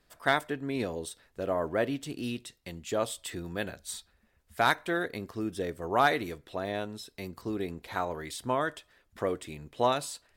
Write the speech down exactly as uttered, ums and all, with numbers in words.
crafted meals that are ready to eat in just two minutes. Factor includes a variety of plans, including Calorie Smart, Protein Plus,